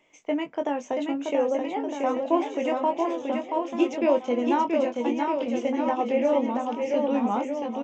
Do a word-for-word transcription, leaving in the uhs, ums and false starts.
İstemek kadar saçma bir şey olabilir mi? Sen koskoca patronsun. Git bir otele, ne yapacaksın, ne yapacaksın? Senin de haberi olmaz, kimse duymaz.